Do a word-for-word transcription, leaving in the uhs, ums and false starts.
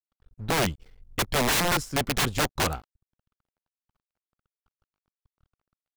দুই একটি liners repeater যোগ করা।